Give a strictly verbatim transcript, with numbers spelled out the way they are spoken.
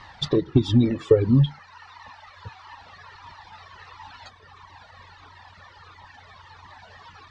said his new friend.